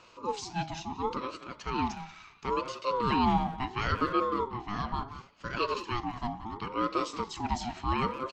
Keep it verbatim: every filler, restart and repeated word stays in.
aufs ethische Internet erteilt, damit die neuen Bewerberinnen und Bewerber vereidigt werden konnten. Und da gehört das dazu, dass wir vorher